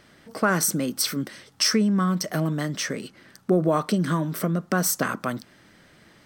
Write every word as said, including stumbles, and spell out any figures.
Classmates from Tremont Elementary were walking home from a bus stop on